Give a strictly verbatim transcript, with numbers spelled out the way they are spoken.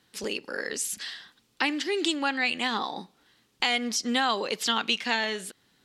flavors. I'm drinking one right now. And no, it's not because